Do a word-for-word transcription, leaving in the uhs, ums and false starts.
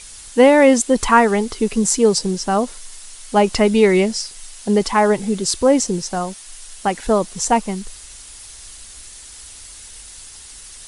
There is the tyrant who conceals himself, like Tiberius, and the tyrant who displays himself, like Philip the Second.